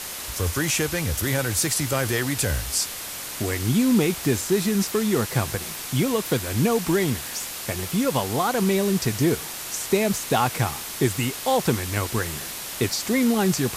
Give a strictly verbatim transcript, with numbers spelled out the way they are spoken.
for free shipping and three sixty-five day returns. When you make decisions for your company, you look for the no-brainers. And if you have a lot of mailing to do, Stamps dot com is the ultimate no-brainer. It streamlines your